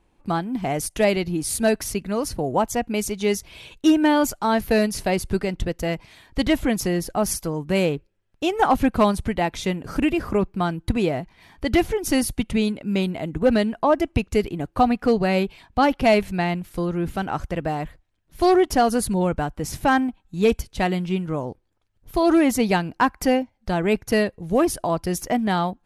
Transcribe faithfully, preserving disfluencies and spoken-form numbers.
has traded his smoke signals for WhatsApp messages, emails, iPhones, Facebook and Twitter. The differences are still there. In the Afrikaans production Groet die Grotman two, the differences between men and women are depicted in a comical way by caveman Fulru van Achterberg. Fulru tells us more about this fun yet challenging role. Fulru is a young actor, director, voice artist and now